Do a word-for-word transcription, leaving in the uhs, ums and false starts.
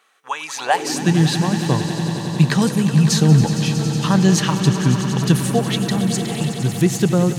Weighs less than your smartphone. Because they eat so much, pandas have to poop up to forty times a day. The Vistabel